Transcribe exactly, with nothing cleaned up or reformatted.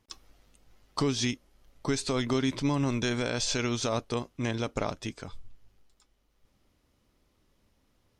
Così, questo algoritmo non deve essere usato nella pratica.